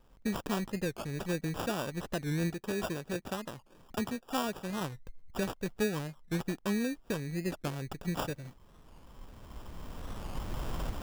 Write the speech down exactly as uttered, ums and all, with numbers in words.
His contradictions with himself is but an indication of her trouble, and his cause for help, just before, was the only thing he was bound to consider.